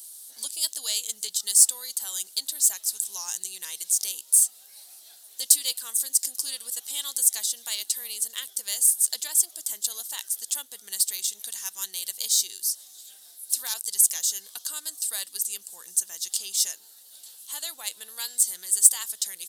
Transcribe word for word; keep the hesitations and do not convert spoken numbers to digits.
looking at the way Indigenous storytelling intersects with law in the United States. The two-day conference concluded with a panel discussion by attorneys and activists addressing potential effects the Trump administration could have on Native issues. Throughout the discussion, a common thread was the importance of education. Heather Whiteman runs H I M as a staff attorney